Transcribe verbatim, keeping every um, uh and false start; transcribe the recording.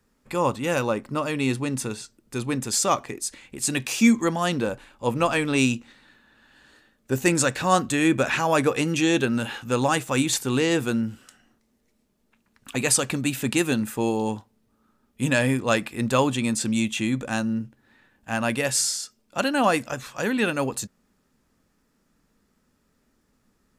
God, yeah, like, not only is winter does winter suck, it's it's an acute reminder of not only the things I can't do, but how I got injured and the, the life I used to live. And I guess I can be forgiven for, you know, like, indulging in some YouTube, and and I guess, I don't know, I I, I really don't know what to do.